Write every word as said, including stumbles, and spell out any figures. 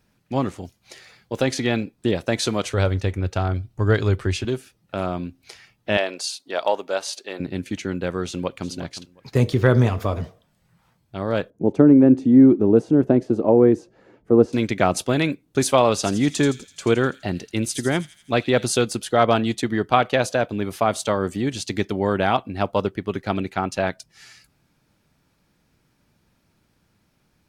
Wonderful. Well, thanks again. Yeah, thanks so much for having taken the time. We're greatly appreciative. Um, and yeah, all the best in, in future endeavors and what comes next. Thank you for having me on, Father. All right. Well, turning then to you, the listener, thanks as always for listening to Godsplaining. Please follow us on YouTube, Twitter, and Instagram. Like the episode, subscribe on YouTube or your podcast app, and leave a five-star review just to get the word out and help other people to come into contact